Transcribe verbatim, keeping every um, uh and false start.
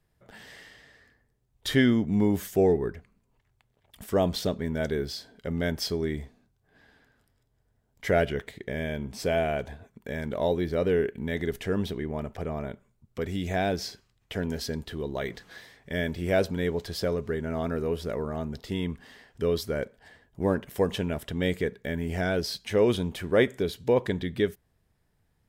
to move forward from something that is immensely tragic and sad and all these other negative terms that we want to put on it. But he has turned this into a light, and he has been able to celebrate and honor those that were on the team, those that weren't fortunate enough to make it. And he has chosen to write this book and to give